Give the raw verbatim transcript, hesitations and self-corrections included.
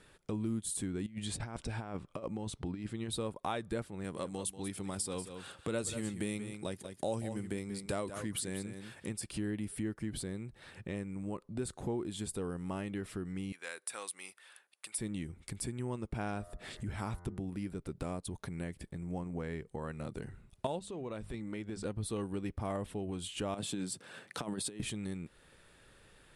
alludes to, that you just have to have utmost belief in yourself. I definitely have utmost belief in myself, but as a human being, like all human beings, doubt creeps in, insecurity, fear creeps in, and what this quote is just a reminder for me that tells me, continue, continue on the path. You have to believe that the dots will connect in one way or another. Also, what I think made this episode really powerful was Josh's conversation and